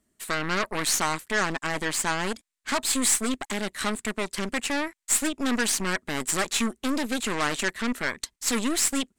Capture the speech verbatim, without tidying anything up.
Firmer or softer on either side? Helps you sleep at a comfortable temperature? Sleep Number smart beds let you individualize your comfort, so you sleep